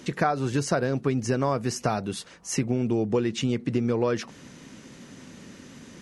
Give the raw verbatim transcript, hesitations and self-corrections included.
de casos de sarampo em dezenove estados, segundo o boletim epidemiológico